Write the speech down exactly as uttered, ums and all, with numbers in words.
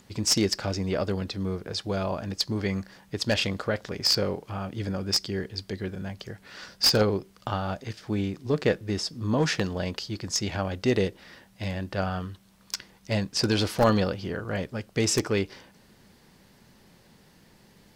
you can see it's causing the other one to move as well, and it's moving, it's meshing correctly, so uh, even though this gear is bigger than that gear. So uh, if we look at this motion link, you can see how I did it, and um, and so there's a formula here, right? Like basically